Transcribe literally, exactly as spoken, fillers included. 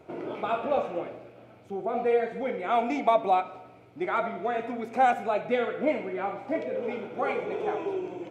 My plus one. So if I'm there, it's with me. I don't need my block. Nigga, I be running through Wisconsin like Derrick Henry. I was tempted to leave his brains in the couch.